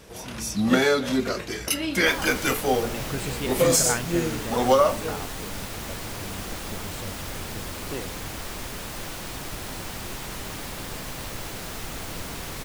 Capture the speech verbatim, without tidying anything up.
Meglio di te, te, te, te fuori. Questo si entra anche. Ma voilà.